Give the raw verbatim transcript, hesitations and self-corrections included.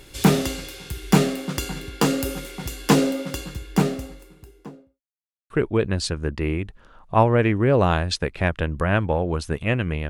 Secret witness of the deed already realized that Captain Bramble was the enemy